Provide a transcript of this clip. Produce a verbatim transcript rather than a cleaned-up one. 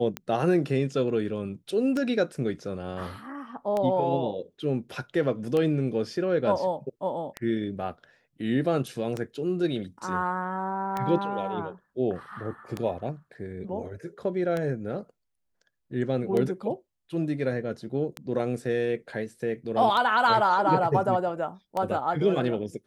어, 나는 개인적으로 이런 쫀득이 같은 거 있잖아. 아, 어어어. 이거 좀 밖에 막 묻어 있는 거 싫어해가지고 어어. 어어. 그 막 일반 주황색 쫀득이 있지. 그거 좀 많이 아, 먹고 너 그거 알아? 그 뭐? 월드컵이라 해야 되나? 일반 월드컵 월드컵? 쫀디기라 해가지고 노란색, 갈색, 어, 노란색, 알아, 알아, 알아, 알아, 알아. 맞아, 맞아, 맞아. 맞아. 맞아. 아, 그거 많이 맞아. 먹었어.